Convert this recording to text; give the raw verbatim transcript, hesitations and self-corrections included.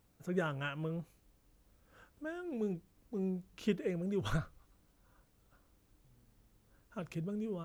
สักอย่างอะมึงแม่งมึงมึงคิดเองบ้างดิวะหัดคิดบ้างดิวะ